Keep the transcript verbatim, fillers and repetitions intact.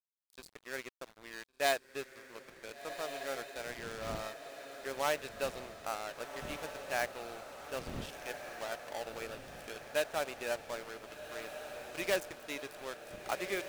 just you're gonna get some weird. That this is looking good. Sometimes when you're under center, your uh, your line just doesn't uh, like your defensive tackle doesn't shift left all the way like it should. That time he did. That's why we were able to free it. But you guys can see this works. I think it,